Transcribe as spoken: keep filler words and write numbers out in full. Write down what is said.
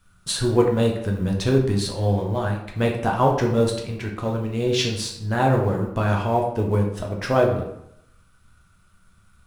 So what make the metopes all alike? Make the outermost intercolumniations narrower by half the width of a triangle.